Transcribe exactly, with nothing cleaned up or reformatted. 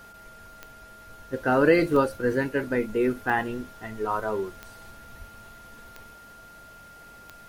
The coverage was presented by Dave Fanning and Laura Woods.